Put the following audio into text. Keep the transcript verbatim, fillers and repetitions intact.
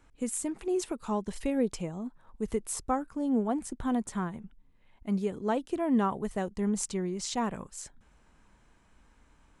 His symphonies recall the fairy tale with its sparkling once upon a time, and yet like it are not without their mysterious shadows.